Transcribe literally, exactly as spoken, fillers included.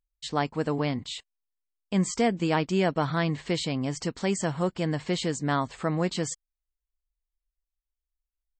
like with a winch. Instead, the idea behind fishing is to place a hook in the fish's mouth from which a